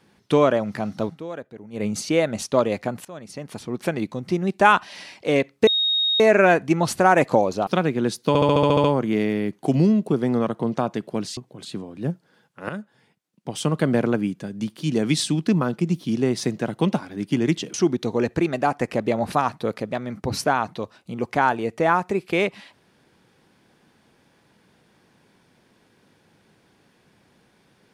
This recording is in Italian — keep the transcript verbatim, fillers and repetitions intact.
e un cantautore per unire insieme storie e canzoni senza soluzione di continuità e per Per dimostrare cosa? Dimostrare che le storie comunque vengono raccontate qualsi, qualsivoglia, eh? possono cambiare la vita di chi le ha vissute, ma anche di chi le sente raccontare, di chi le riceve. Subito con le prime date che abbiamo fatto e che abbiamo impostato in locali e teatri, che